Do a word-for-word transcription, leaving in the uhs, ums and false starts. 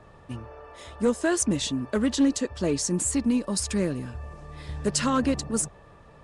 Your first mission originally took place in Sydney, Australia. The target was